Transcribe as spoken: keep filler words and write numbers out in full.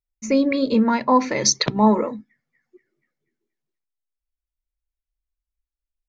See me in my office tomorrow.